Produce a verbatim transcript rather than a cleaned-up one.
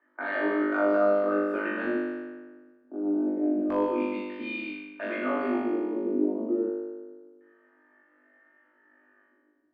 I, I was out for like thirty minutes. Uh, no E V P. I mean, normally